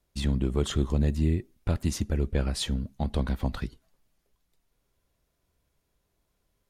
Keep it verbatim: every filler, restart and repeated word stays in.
La division de Volksgrenadiers participe à l'opération en tant qu'infanterie.